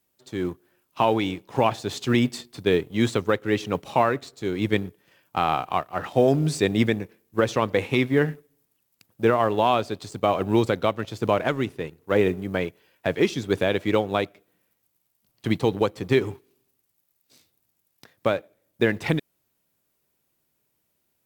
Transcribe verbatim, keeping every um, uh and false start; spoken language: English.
to how we cross the street, to the use of recreational parks, to even uh, our, our homes and even restaurant behavior. There are laws that just about, and rules that govern just about everything, right? And you may have issues with that if you don't like to be told what to do. But they're intended